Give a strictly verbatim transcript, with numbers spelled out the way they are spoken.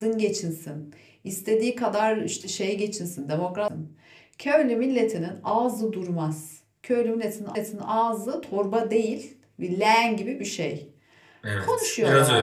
geçinsin. İstediği kadar işte şey geçinsin, demokrat. Köylü milletinin ağzı durmaz. Köylü milletinin, milletinin ağzı torba değil, bir leğen gibi bir şey. Evet, konuşuyorlar.